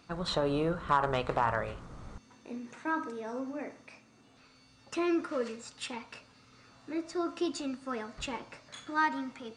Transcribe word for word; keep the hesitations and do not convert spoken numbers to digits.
I will show you how to make a battery. And probably it'll work. Ten quarters, check. Metal kitchen foil, check. Blotting paper.